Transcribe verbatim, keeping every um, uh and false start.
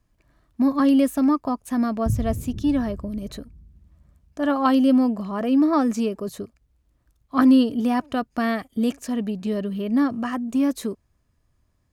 म अहिलेसम्म कक्षामा बसेर सिकिरहेको हुनेछु, तर अहिले म घरैमा अल्झिएको छु अनि ल्यापटपमा लेक्चर भिडियोहरू हेर्न बाध्य छु।